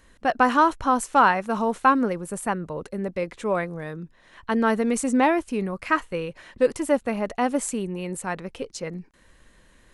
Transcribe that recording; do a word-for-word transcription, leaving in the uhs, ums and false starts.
But by half past five the whole family was assembled in the big drawing room, and neither Missus Merrithew nor Cathy looked as if they had ever seen the inside of a kitchen.